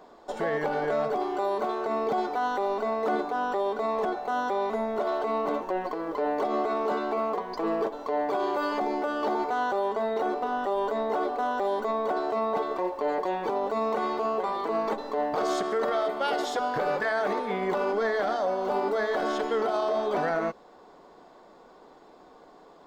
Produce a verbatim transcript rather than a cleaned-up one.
Australia. I shook her up, I shook her down, heave away, haul away, I shook her all around.